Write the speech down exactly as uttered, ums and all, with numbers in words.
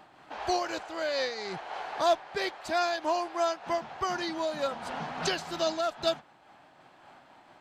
Four to three. A big-time home run for Bernie Williams, just to the left of